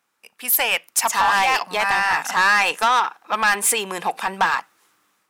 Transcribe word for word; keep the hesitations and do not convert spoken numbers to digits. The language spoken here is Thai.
พิเศษเฉพาะแยกออกมาใช่ก็ประมาณ สี่หมื่นหกพัน บาท